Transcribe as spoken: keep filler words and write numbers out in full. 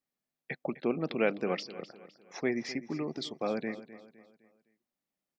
Escultor natural de Barcelona, fue discípulo de su padre.